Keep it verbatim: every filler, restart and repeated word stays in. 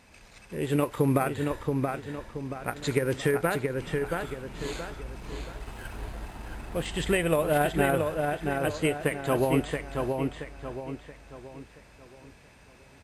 These are not come back. These are not come back. These are not come back. Back together too bad. Together too bad. Together too bad. Well, should just leave it like that now. Like that now. That's the effect I want. Effect I want. Effect I want. Effect I want.